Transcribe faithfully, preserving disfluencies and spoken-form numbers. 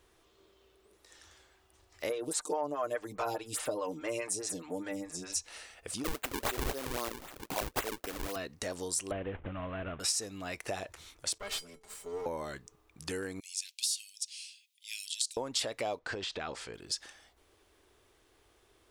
Hey, what's going on, everybody, fellow manses and womanses? If you look at the thin one, partake in all that devil's lettuce and all that other sin like that, especially before or during these episodes, yo, just go and check out Cushed Outfitters.